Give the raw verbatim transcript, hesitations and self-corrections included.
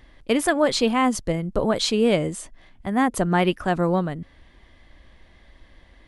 It isn't what she has been, but what she is, and that's a mighty clever woman.